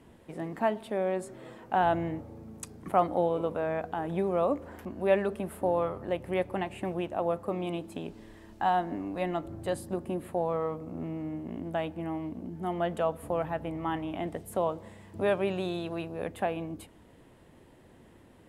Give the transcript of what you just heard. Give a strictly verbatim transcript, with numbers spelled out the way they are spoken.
and cultures um, from all over uh, Europe. We are looking for like real connection with our community. Um, we are not just looking for um, like you know normal job for having money and that's all. We are really we, we are trying to